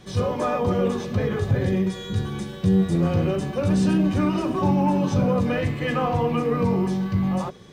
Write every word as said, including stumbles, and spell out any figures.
So my world's made of pain. Let us listen to the fools who are making all the rules.